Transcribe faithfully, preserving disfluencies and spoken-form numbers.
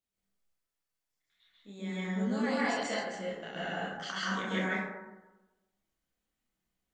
Yeah, the more I accept it, the happier I